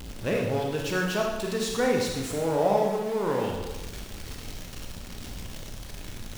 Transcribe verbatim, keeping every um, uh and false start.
They hold the church up to disgrace before all the world.